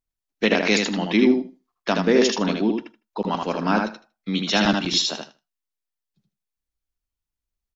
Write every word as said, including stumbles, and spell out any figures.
Per aquest motiu, també és conegut com a format mitjana pista.